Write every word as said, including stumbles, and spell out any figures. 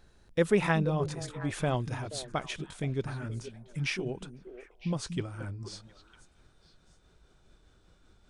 Every hand artist will be found to have spatulate-fingered hands, in short, muscular hands.